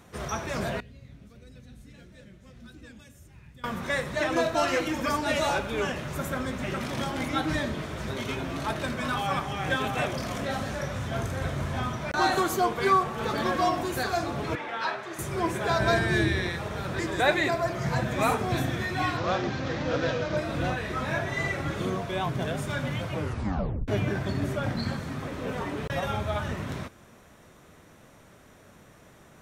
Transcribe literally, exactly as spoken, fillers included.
Ça, c'est un mec de quatre-vingt-onze à thème. À thème Benafa. Photo champion, quatre-vingt-onze Attention, Cavani. David. Attention, c'est là.